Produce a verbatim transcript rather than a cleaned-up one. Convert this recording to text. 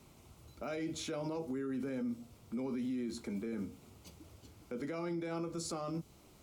Age shall not weary them, nor the years condemn. At the going down of the sun,